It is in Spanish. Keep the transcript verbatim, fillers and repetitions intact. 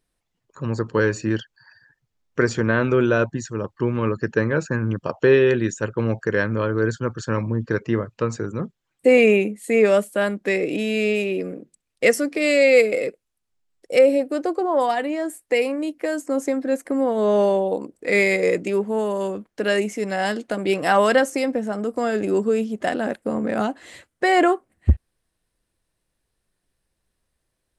¿cómo se puede decir? Presionando el lápiz o la pluma o lo que tengas en el papel y estar como creando algo. Eres una persona muy creativa, entonces, ¿no? Sí, sí, bastante. Y eso que ejecuto como varias técnicas, no siempre es como eh, dibujo tradicional también. Ahora estoy empezando con el dibujo digital, a ver cómo me va. Pero